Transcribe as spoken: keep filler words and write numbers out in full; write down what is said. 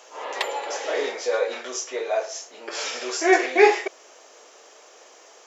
Baik, industri las industri